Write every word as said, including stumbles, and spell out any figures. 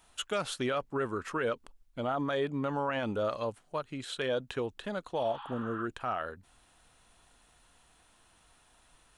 discussed the upriver trip, and I made memoranda of what he said till ten o'clock when we retired.